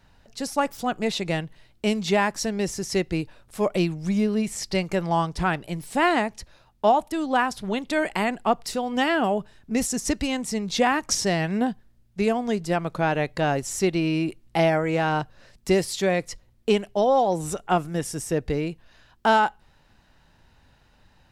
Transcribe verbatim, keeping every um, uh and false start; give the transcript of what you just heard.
just like Flint, Michigan, in Jackson, Mississippi for a really stinking long time. In fact, all through last winter and up till now, Mississippians in Jackson, the only Democratic uh, city, area, district in all of Mississippi, uh,